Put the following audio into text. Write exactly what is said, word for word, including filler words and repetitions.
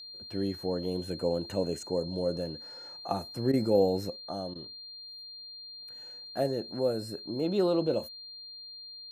three, four games ago until they scored more than uh, three goals. Um, and it was maybe a little bit of